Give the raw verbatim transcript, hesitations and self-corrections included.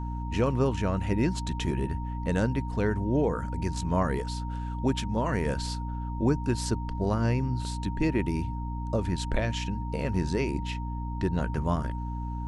Jean Valjean had instituted an undeclared war against Marius, which Marius, with the sublime stupidity of his passion and his age, did not divine.